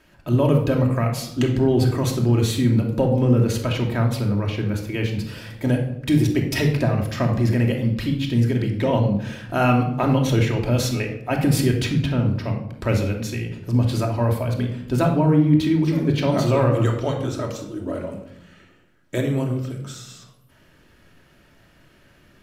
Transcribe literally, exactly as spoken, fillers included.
A lot of Democrats, liberals across the board assume that Bob Mueller, the special counsel in the Russia investigations, is going to do this big takedown of Trump. He's going to get impeached and he's going to be gone. Um, I'm not so sure personally. I can see a two-term Trump presidency, as much as that horrifies me. Does that worry you too? What do you think the chances absolutely. are? Your point is absolutely right on. Anyone who thinks